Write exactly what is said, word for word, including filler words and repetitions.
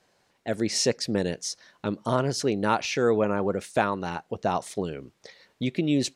every six minutes. I'm honestly not sure when I would have found that without Flume. You can use